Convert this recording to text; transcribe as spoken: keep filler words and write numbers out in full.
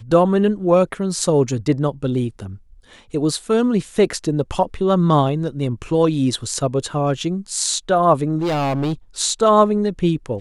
The dominant worker and soldier did not believe them. It was firmly fixed in the popular mind that the employees were sabotaging, starving the army, starving the people.